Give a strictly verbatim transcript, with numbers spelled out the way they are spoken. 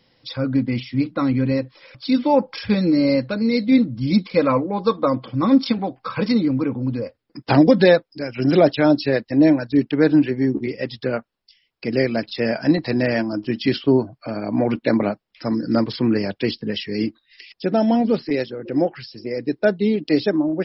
차급의 수익당 요래 지소 트네 단내든 디테일을 로접당 토낭 친구 가르치는 연구를 공부돼. 당고대 른들라 찬체 테네 아주 투베른 리뷰기 에디터 켈레라체 아니 테네 아주 지수 모르 템브라 탐 남부숨레야 테스트레 쉐이 제가 망조세야죠 데모크라시에 데타디 테셰 망고